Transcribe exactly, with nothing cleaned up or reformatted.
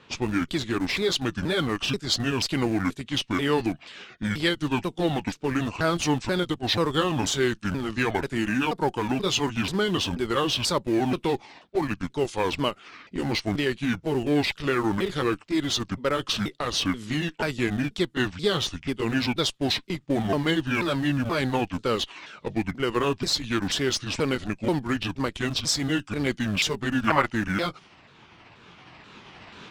Ομοσπονδιακής Γερουσίας με την έναρξη της νέας κοινοβουλευτικής περίοδου. Η ηγέτηδο του κόμματος Πολίν Χάντσον φαίνεται πως οργάνωσε την διαμαρτυρία προκαλώντας οργισμένες αντιδράσεις από όλο το πολιτικό φάσμα. Η Ομοσπονδιακή Υπουργός Κλέρον Μέι χαρακτήρισε την πράξη ασεβή, αγενή και πεβιάστηκε, τονίζοντας πως υπονομεύει ένα μήνυμα ενότητας. Από την πλευρά της η γερουσίας της των Εθνικών Μπρίτζετ Μακένζι συνέκρινε την σιωπηρή διαμαρτυρία